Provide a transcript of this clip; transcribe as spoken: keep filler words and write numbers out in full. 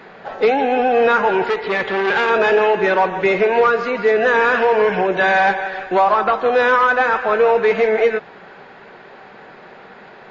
إنهم فتية آمنوا بربهم وزدناهم هدى وربطنا على قلوبهم إذ